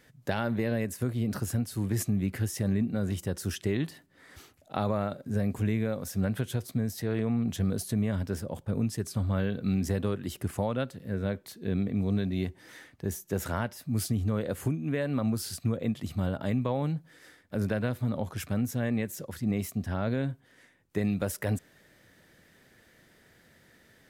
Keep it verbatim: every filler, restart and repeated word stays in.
Da wäre jetzt wirklich interessant zu wissen, wie Christian Lindner sich dazu stellt. Aber sein Kollege aus dem Landwirtschaftsministerium, Cem Özdemir, hat das auch bei uns jetzt nochmal ähm, sehr deutlich gefordert. Er sagt ähm, im Grunde, die, das, das Rad muss nicht neu erfunden werden, man muss es nur endlich mal einbauen. Also da darf man auch gespannt sein jetzt auf die nächsten Tage. Denn was ganz